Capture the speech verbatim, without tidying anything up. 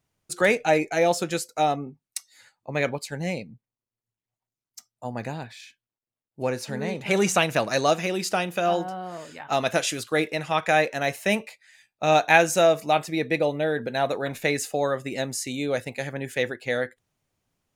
great. I, I also just, um, oh my God, what's her name? Oh my gosh. What is her Who name? Haley Steinfeld. I love Haley Steinfeld. Oh, yeah. Um, I thought she was great in Hawkeye. And I think uh, as of, not to be a big old nerd, but now that we're in phase four of the M C U, I think I have a new favorite character.